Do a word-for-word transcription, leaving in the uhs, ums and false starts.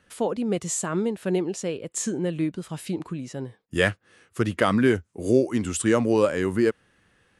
får de med det samme en fornemmelse af, at tiden er løbet fra filmkulisserne. Ja, for de gamle rå industriområder er jo ved at